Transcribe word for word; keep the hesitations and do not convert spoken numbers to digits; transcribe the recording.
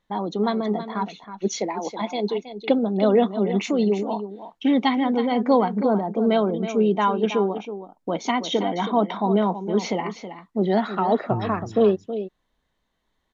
来我就慢慢的它浮起来，我发现就根本没有任何人注意我，就是大家都在各玩各的，都没有人注意到，就是我我下去了，然后头没有浮起来，我觉得好可怕。所以